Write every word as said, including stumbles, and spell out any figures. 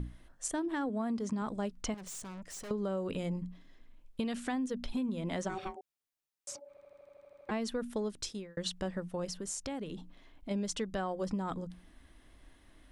Somehow one does not like to have sunk so low in, in a friend's opinion as I had. Her eyes were full of tears, but her voice was steady, and Mister Bell was not looking.